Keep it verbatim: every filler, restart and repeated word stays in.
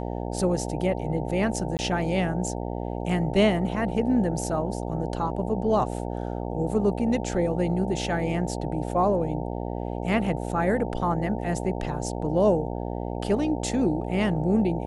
so as to get in advance of the Cheyennes, and then had hidden themselves on the top of a bluff overlooking the trail they knew the Cheyennes to be following, and had fired upon them as they passed below, killing two and wounding